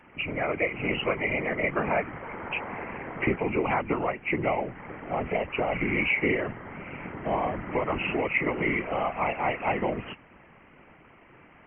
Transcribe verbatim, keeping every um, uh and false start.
You know, they see swimming in their neighborhood. People do have the right to know uh, that uh, he is here, uh, but unfortunately, uh, I, I, I don't